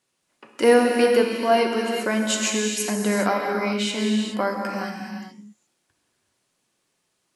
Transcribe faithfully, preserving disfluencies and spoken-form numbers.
They would be deployed with French troops under Operation Barkhane.